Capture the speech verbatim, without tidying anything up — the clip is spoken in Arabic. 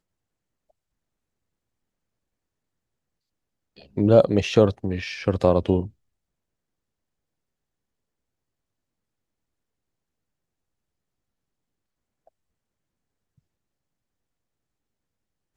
لا مش شرط، مش شرط على طول.